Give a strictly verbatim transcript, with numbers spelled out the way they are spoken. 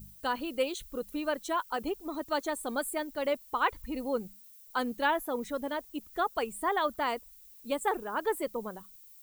काही देश पृथ्वीवरच्या अधिक महत्त्वाच्या समस्यांकडे पाठ फिरवून अंतराळ संशोधनात इतका पैसा लावतायत याचा रागच येतो मला.